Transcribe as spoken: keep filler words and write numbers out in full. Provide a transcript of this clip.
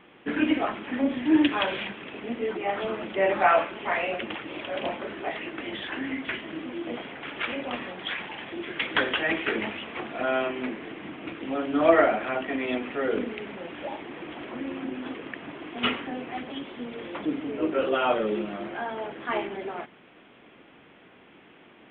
um, enthusiasm was good about trying the whole perspective. Okay, thank you. Um, Lenora, how can he improve? A little bit louder, Lenora. Uh, hi, Lenora.